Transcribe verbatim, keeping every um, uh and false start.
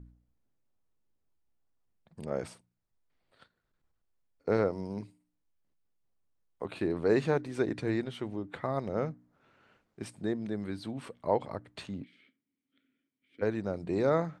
Nice. Ähm, okay, welcher dieser italienischen Vulkane ist neben dem Vesuv auch aktiv? Ferdinandea,